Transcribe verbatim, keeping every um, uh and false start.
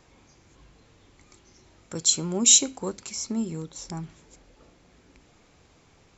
почему щекотки смеются